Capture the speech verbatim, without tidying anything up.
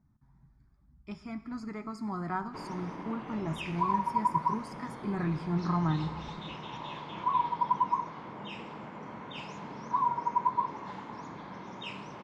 Ejemplos griegos moderados son el culto y las creencias etruscas y la religión romana.